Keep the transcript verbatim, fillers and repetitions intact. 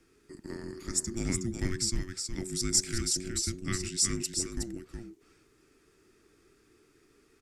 Euh, restez moralement pas avec ça, avec ça. Alors vous inscrire sur mon site R J Sands point com.